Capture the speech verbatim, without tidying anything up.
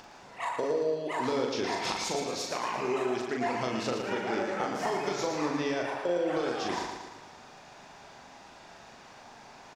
All lurchers saw the star who always brings them home so quickly, and focus on the near all lurchers.